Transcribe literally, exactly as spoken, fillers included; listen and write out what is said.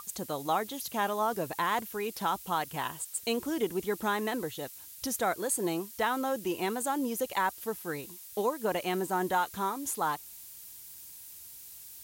to the largest catalog of ad-free top podcasts included with your Prime membership. To start listening, download the Amazon Music app for free or go to amazon dot com slash